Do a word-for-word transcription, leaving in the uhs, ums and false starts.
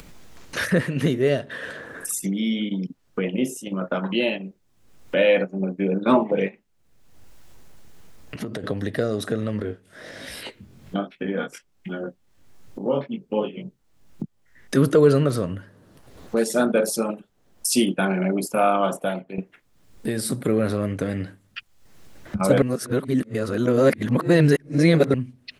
Ni idea. Sí, buenísima también. Pero se me olvidó el nombre. Puta, complicado buscar el nombre. No, qué Dios. A ver, Rocky Pollo. ¿Te gusta Wes Anderson? Wes Anderson. Sí, también me gustaba bastante. Es súper buena esa banda también. A ver, Súper no sé, creo que ya, o sea, la verdad que el Mock Sigue patrón.